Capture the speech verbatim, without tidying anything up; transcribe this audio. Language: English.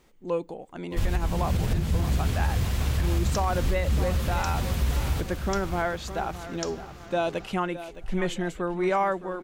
local. I mean, you're going to have a lot more influence on that. I mean, we saw it a bit with uh, with the coronavirus stuff. You know, the the county commissioners where we are were